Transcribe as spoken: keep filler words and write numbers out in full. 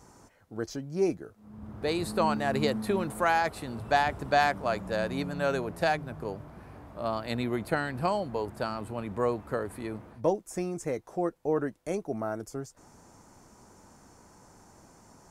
Richard Yeager. Based on that, he had two infractions back to back like that, even though they were technical, uh, and he returned home both times when he broke curfew. Both teams had court-ordered ankle monitors.